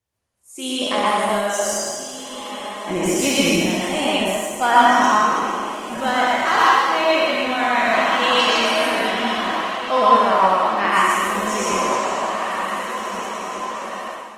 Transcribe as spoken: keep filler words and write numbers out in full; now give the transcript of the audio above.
See at first, and excuse me, the thing is fun talking, but after you more engaged in overall massive material.